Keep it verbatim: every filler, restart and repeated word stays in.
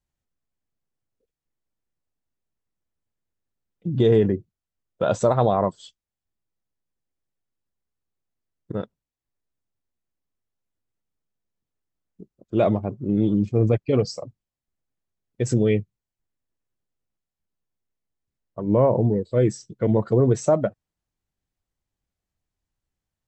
جاهلي. لا الصراحة ما اعرفش. لا. لا ما حد، مش متذكره الصراحة. اسمه ايه؟ الله، عمره كويس، كان مركبينه بالسبع.